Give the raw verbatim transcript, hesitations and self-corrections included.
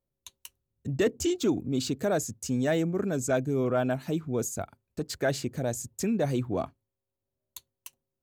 Dattijo mai shekara sittin ya yi murnar zagayowar ranar haihuwarsa ta cika shekara sittin da haihuwa.